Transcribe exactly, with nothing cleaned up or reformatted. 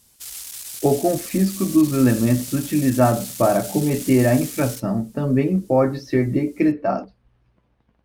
O confisco dos elementos utilizados para cometer a infração também pode ser decretado.